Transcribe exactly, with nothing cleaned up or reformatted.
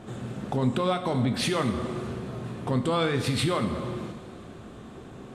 con toda convicción, con toda decisión,